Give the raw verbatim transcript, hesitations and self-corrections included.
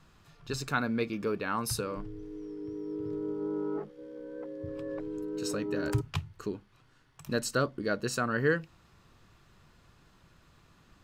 just to kind of make it go down. So just like that. Cool. Next up, we got this sound right here.